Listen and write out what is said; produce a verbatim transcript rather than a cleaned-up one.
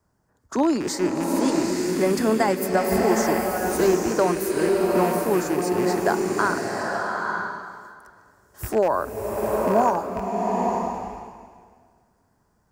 主语是 the 人称代词的复数，所以 be 动词用复数形式的 are。 for more